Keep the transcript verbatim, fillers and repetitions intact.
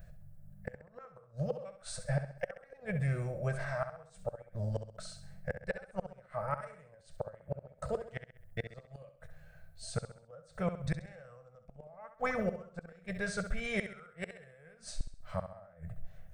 And remember, looks have everything to do with how a sprite looks. And definitely hiding a sprite when we click it is a look. So let's go down, and the block we want to make it disappear is hide.